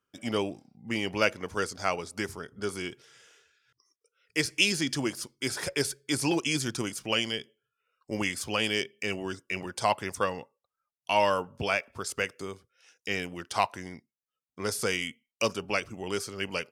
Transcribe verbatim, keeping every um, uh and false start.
you know, being black in the press and how it's different? Does it? It's easy to ex- it's it's it's a little easier to explain it when we explain it and we're and we're talking from our black perspective and we're talking. Let's say other black people are listening. They be like,